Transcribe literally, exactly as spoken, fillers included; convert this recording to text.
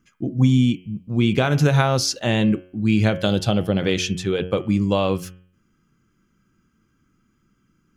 we we got into the house and we have done a ton of renovation to it, but we love